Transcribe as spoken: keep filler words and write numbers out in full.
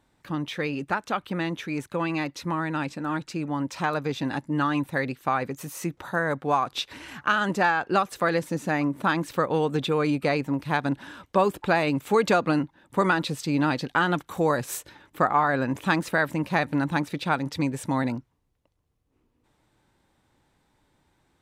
Country. That documentary is going out tomorrow night on R T one television at nine thirty-five. It's a superb watch, and uh, lots of our listeners saying thanks for all the joy you gave them, Kevin, both playing for Dublin, for Manchester United, and of course for Ireland. Thanks for everything, Kevin, and thanks for chatting to me this morning.